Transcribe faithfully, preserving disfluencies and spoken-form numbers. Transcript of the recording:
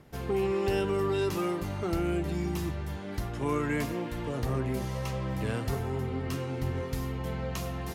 We never ever heard you put anybody down.